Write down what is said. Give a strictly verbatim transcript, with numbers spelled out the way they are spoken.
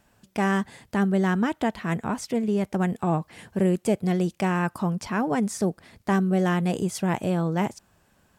ตามเวลามาตรฐานออสเตรเลียตะวันออกหรือ เจ็ดนาฬิกาของเช้าวันศุกร์ตามเวลาในอิสราเอลและ